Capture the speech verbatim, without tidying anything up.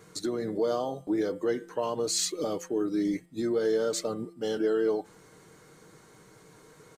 is doing well. We have great promise uh, for the U A S, unmanned aerial